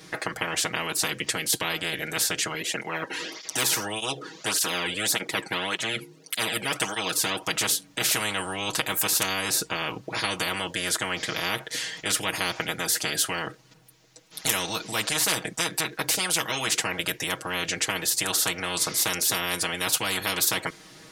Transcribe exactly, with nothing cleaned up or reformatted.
a comparison, I would say, between Spygate and this situation, where this rule, this uh, using technology, and not the rule itself, but just issuing a rule to emphasize uh, how the M L B is going to act, is what happened in this case, where, you know, like you said, the, the teams are always trying to get the upper edge and trying to steal signals and send signs. I mean, that's why you have a second